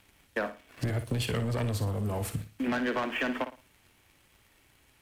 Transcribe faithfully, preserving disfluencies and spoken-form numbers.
Ja. Wir hatten nicht irgendwas anderes noch am Laufen. Nein, wir waren vierundzwanzig.